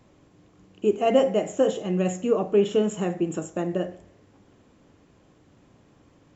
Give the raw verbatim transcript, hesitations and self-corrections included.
it added that search and rescue operations have been suspended